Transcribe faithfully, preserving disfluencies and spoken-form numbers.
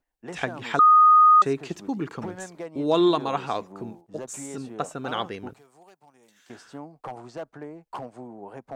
حق حل شيء كتبوا بالكومنتس والله ما راح أعطيكم، أقسم قسما عظيما.